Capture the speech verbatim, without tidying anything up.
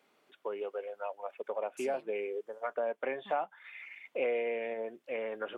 Habéis podido ver en algunas fotografías sí. de, de la nota de prensa. Eh, eh, nos,